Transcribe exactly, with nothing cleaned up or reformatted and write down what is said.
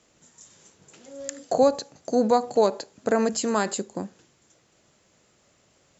кот кубокот про математику